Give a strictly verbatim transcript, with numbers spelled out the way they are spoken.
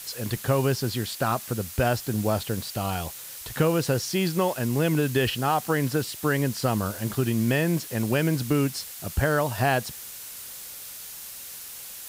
and Tecovas is your stop for the best in Western style. Tecovas has seasonal and limited edition offerings this spring and summer, including men's and women's boots, apparel, hats.